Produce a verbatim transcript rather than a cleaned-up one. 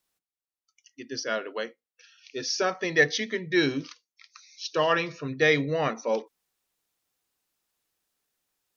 get this out of the way. It's something that you can do starting from day one, folks.